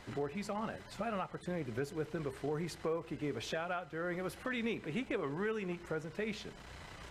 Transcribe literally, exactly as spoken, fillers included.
board, he's on it. So I had an opportunity to visit with him before he spoke. He gave a shout out during. It was pretty neat, but he gave a really neat presentation.